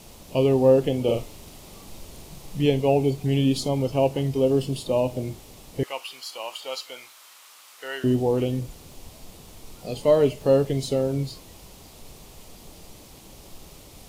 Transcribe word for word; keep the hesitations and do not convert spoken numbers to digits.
other work and to be involved with the community some with helping deliver some stuff and pick up some stuff. So that's been very rewarding. As far as prayer concerns,